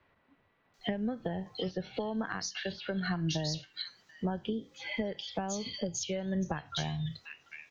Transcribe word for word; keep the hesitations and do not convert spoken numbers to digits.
Her mother was a former actress from Hamburg, Margit Hirschfeld of German background.